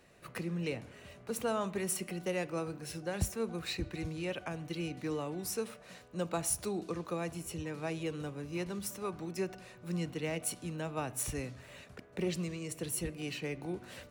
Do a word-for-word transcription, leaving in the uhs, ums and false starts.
в Кремле. По словам пресс-секретаря главы государства, бывший премьер Андрей Белоусов на посту руководителя военного ведомства будет внедрять инновации. Прежний министр Сергей Шойгу